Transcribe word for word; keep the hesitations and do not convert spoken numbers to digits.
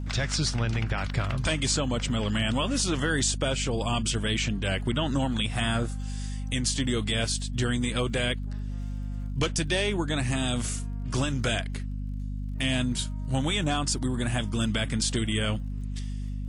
texas lending dot com. Thank you so much, Miller Man. Well, this is a very special observation deck. We don't normally have in-studio guests during the O-Deck, but today we're going to have Glenn Beck. And when we announced that we were going to have Glenn Beck in studio,